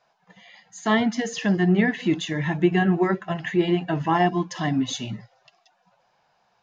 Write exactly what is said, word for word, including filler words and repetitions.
Scientists from the near future have begun work on creating a viable time machine.